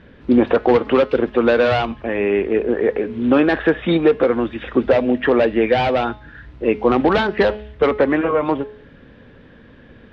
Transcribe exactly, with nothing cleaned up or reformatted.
y nuestra cobertura territorial era eh, eh, no inaccesible, pero nos dificultaba mucho la llegada eh, con ambulancias, pero también lo vemos